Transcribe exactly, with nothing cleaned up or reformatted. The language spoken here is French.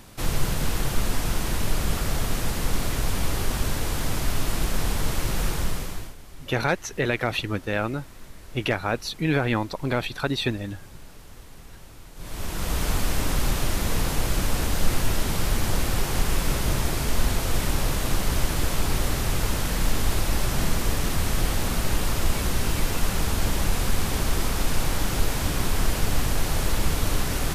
Garat est la graphie moderne, et Garat une variante en graphie traditionnelle.